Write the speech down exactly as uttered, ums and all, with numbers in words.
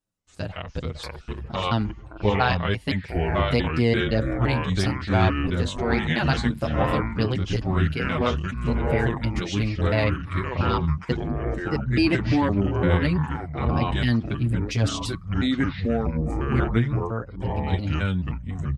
if that happens. Um, but I, I think they did a pretty decent job with the story, and I think the author really did make it work in a very interesting way. Um, it, it made it more rewarding, uh, again, even just it made it more rewarding for the beginning.